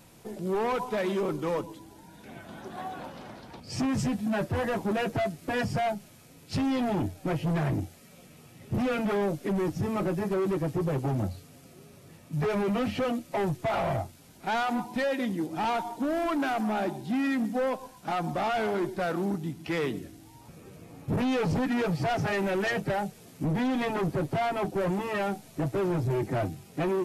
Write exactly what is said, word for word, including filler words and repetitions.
kuota hiyo ndoto. Sisi tunataka kuleta pesa chini mashinani. Hiyo ndio imesema katika ile katiba ya Bomas. Devolution of power. I'm telling you, hakuna majimbo ambayo itarudi Kenya. Hiyo C D F sasa inaleta mbili nukta tano kwa mia ya pesa ya serikali. Yani